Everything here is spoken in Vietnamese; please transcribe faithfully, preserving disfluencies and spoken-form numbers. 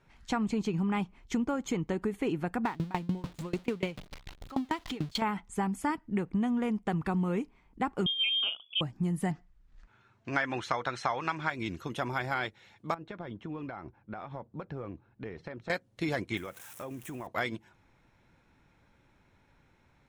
Trong chương trình hôm nay, chúng tôi chuyển tới quý vị và các bạn bài một với tiêu đề công tác kiểm tra, giám sát được nâng lên tầm cao mới, đáp ứng của nhân dân. Ngày sáu tháng sáu năm hai nghìn không trăm hai mươi hai, Ban chấp hành Trung ương Đảng đã họp bất thường để xem xét thi hành kỷ luật ông Trung Ngọc Anh,